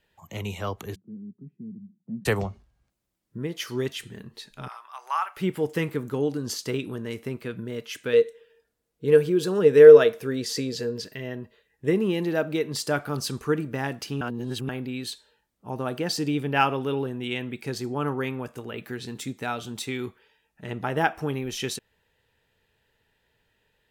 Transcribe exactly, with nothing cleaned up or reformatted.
Any help is really appreciated. Thanks, everyone. Mitch Richmond. Um, a lot of people think of Golden State when they think of Mitch, but, you know, he was only there like three seasons, and then he ended up getting stuck on some pretty bad teams in his nineties, although I guess it evened out a little in the end because he won a ring with the Lakers in two thousand two, and by that point he was just